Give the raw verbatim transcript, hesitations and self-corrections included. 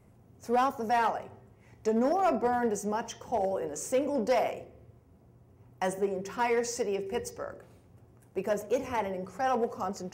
Throughout the valley, Donora burned as much coal in a single day as the entire city of Pittsburgh, because it had an incredible concentration